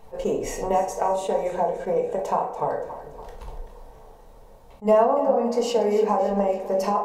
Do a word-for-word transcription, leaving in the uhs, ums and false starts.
piece. Next, I'll show you how to create the top part. Now I'm going to show you how to make the top